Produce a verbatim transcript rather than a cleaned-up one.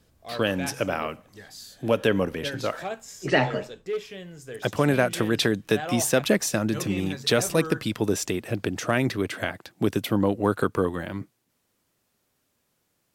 trends about yes. what their motivations there's are. Cuts, exactly. There's additions, there's I pointed changes, out to Richard that these subjects sounded no to me just ever... like the people the state had been trying to attract with its remote worker program.